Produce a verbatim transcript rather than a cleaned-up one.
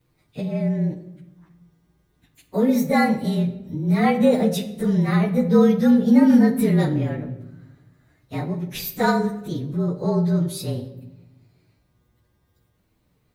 E, o yüzden e, nerede acıktım, nerede doydum inanın hatırlamıyorum. Ya bu bir küstahlık değil, bu olduğum şey.